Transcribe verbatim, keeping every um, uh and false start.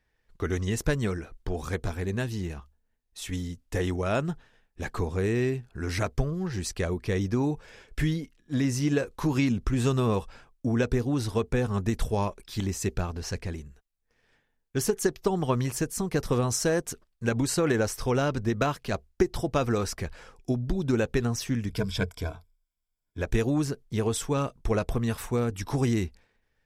Colonie espagnole pour réparer les navires. Suit Taïwan, la Corée, le Japon jusqu'à Hokkaido, puis les îles Kuril plus au nord, où la Pérouse repère un détroit qui les sépare de Sakhaline. Le sept septembre mille sept cent quatre-vingt-sept, la boussole et l'astrolabe débarquent à Petropavlovsk, au bout de la péninsule du Kamtchatka. La Pérouse y reçoit pour la première fois du courrier.